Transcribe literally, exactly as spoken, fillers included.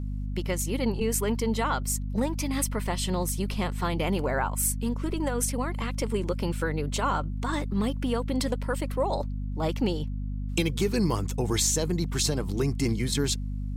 Because you didn't use LinkedIn Jobs. LinkedIn has professionals you can't find anywhere else, including those who aren't actively looking for a new job, but might be open to the perfect role, like me. In a given month, over seventy percent of LinkedIn users